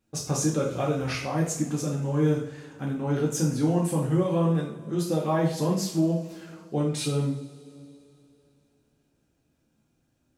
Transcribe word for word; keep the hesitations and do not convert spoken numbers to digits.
Was passiert da gerade in der Schweiz? Gibt es eine neue, eine neue Rezension von Hörern in Österreich, sonst wo? Und ähm,